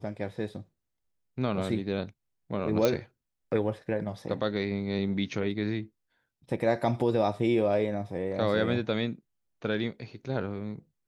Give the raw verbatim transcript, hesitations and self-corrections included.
tanquearse eso. No, O no, es sí. literal. O Bueno, no igual, sé. o igual se crea, no sé. Capaz que hay, hay un bicho ahí que sí. Se crea campos de vacío ahí, no sé, no Claro, obviamente sé. también traería. Es que claro.